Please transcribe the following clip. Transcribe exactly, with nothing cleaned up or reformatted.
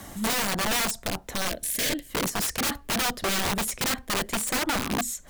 värdelös på att ta selfies och skrattade åt mig och vi skrattade tillsammans.